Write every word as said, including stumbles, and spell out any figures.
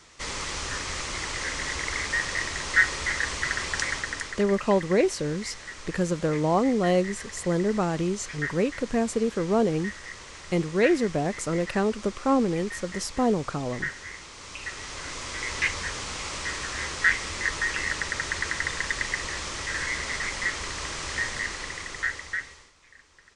They were called racers because of their long legs, slender bodies, and great capacity for running, and razorbacks on account of the prominence of the spinal column.